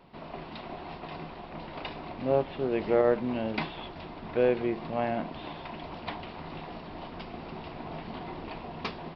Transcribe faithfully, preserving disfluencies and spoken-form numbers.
Most of the garden is baby plants.